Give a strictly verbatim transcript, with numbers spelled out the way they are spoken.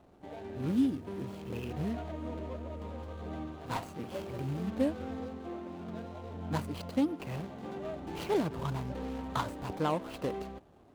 Wie ich lebe, was ich liebe, was ich trinke. Schillerbrunnen aus Bad Lauchstädt.